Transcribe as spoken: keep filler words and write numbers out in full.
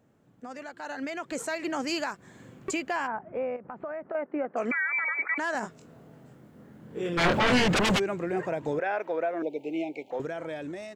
No dio la cara, al menos que salga y nos diga, chica, eh, pasó esto, esto y esto. No, nada. Eh, también tuvieron problemas para cobrar, cobraron lo que tenían que cobrar realmente.